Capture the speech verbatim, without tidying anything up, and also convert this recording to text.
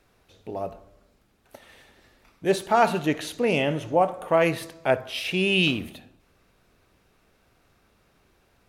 blood. This passage explains what Christ achieved.